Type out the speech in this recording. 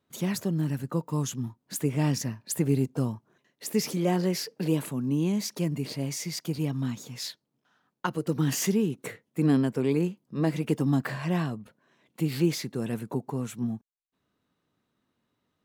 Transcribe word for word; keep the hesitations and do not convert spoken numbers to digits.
Πια στον αραβικό κόσμο, στη Γάζα, στη Βηρητό, στις χιλιάδες διαφωνίες και αντιθέσεις και διαμάχες. Από το Μασρίκ, την Ανατολή, μέχρι και το Μακχράμπ, τη δύση του αραβικού κόσμου,